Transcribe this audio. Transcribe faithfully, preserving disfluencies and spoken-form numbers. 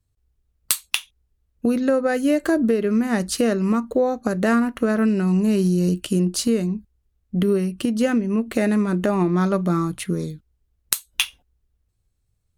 Wi lobo aye kabedo me acel ma kwo pa dano twero nonge iye i kin ceng, dwe ki jami mukene madongo ma Lubanga ocweyo.